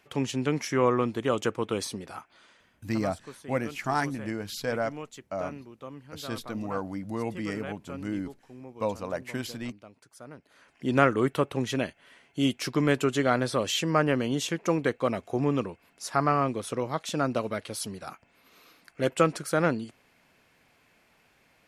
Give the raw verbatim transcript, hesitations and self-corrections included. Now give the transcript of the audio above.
통신 등 주요 언론들이 어제 보도했습니다. The, uh, what it's trying to do is set up uh, a system where we will be able to move both electricity. 이날 로이터 통신에 이 죽음의 조직 안에서 십만여 명이 실종됐거나 고문으로 사망한 것으로 확신한다고 밝혔습니다. 랩전 특사는